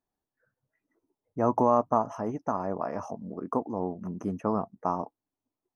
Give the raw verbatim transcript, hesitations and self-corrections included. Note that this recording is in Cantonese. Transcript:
有個亞伯喺大圍紅梅谷路唔見左銀包